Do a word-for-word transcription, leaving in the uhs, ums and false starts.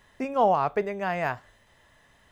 จริงเหรอวะเป็นยังไงอ่ะ